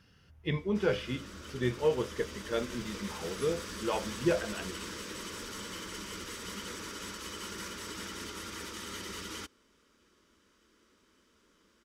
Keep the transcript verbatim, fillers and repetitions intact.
Im Unterschied zu den Euroskeptikern in diesem Hause glauben wir an eine